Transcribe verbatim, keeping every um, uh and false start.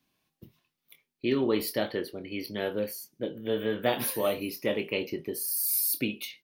He always stutters when he's nervous. That, that, that's why he's dedicated this speech.